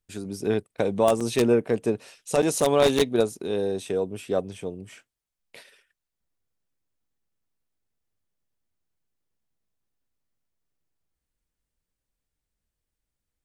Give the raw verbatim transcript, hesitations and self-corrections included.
Biz evet ka- bazı şeyleri kaliteli. Sadece Samurai Jack biraz e, şey olmuş, yanlış olmuş.